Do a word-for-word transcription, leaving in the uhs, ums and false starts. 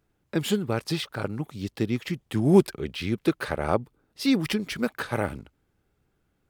أمۍ سنٛد ورزش کرنک یہ طریقہٕ چھ تیُوت عجیب تہٕ خراب ز یہ وٕچھن چھ مےٚ کھران۔